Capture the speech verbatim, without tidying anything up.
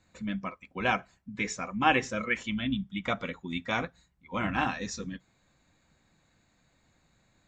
régimen particular. Desarmar ese régimen implica perjudicar, y bueno, nada, eso me